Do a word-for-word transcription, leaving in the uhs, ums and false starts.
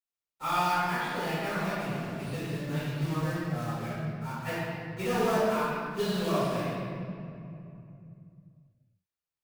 Uh, actually, I never had any. You said it's nineteen hundred? Uh, okay. Uh, I, you know what? Uh, this is what I'll say.